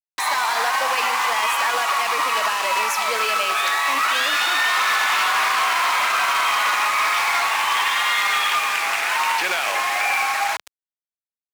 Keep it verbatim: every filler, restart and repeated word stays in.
I love the way you dressed. I love everything about it. It was really amazing. Thank you. Janelle.